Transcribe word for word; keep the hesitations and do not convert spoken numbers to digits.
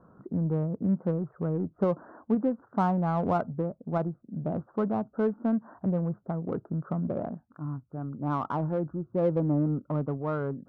in the interest rate. So we just find out what be, what is best for that person, and then we start working from there. Awesome. Now, I heard you say the name or the word